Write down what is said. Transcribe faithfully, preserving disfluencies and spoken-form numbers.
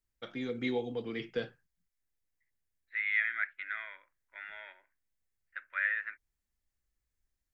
partido en vivo como turista. Sí, ya me imagino cómo se puede